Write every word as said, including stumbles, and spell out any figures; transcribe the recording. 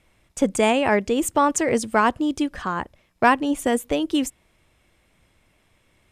Today, our day sponsor is Rodney Ducat. Rodney says thank you.